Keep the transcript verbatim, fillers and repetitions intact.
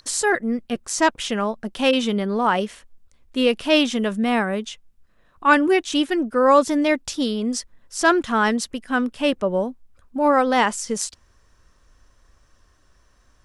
certain exceptional occasion in life, the occasion of marriage, on which even girls in their teens sometimes become capable, more or less hysterical.